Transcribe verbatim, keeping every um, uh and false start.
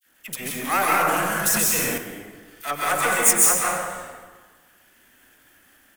I, I, I think it's